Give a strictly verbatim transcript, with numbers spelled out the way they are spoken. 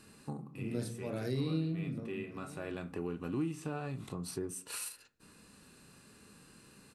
No es por Sé que ahí. No, probablemente más adelante vuelva Luisa, entonces